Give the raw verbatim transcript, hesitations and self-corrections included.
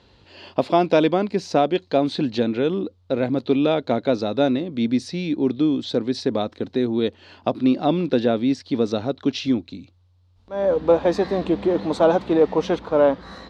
अफ़गान तालिबान के साबिक़ council general रहमतुल्लाह काकाज़ादा ने बीबीसी उर्दू सर्विस से बात करते हुए अपनी अमन तजावीज़ की वजाहत कुछ यूँ की। मैं बहैसियत क्योंकि एक मुसालहत के लिए कोशिश कर रहे हैं